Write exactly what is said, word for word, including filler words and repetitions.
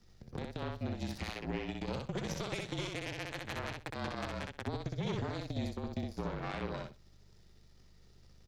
Sometimes they just kind of ready to go. It's like, yeah. Uh, well, because me and her used to use our idol